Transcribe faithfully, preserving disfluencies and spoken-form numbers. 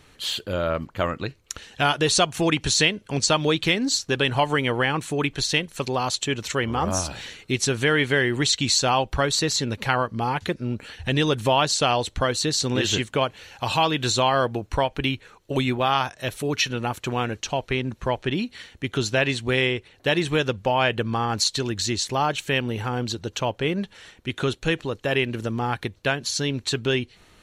um, currently? Uh, they're sub forty percent on some weekends. They've been hovering around forty percent for the last two to three months. Right. It's a very, very risky sale process in the current market and an ill-advised sales process unless you've got a highly desirable property or you are fortunate enough to own a top-end property, because that is where that is where the buyer demand still exists. Large family homes at the top end, because people at that end of the market don't seem to be